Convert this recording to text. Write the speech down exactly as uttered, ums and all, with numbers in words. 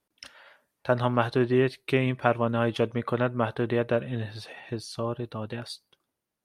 تنها محدودیتی که این پروانهها ایجاد میکند محدودیت در انحصار داده است.